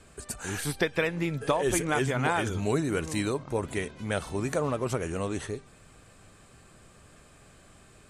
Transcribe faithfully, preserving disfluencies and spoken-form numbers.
Es usted trending topic es, nacional. Es, es muy divertido porque me adjudican una cosa que yo no dije.